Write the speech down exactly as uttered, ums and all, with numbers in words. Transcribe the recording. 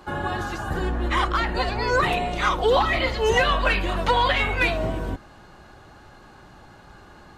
I was right! Why does nobody believe me?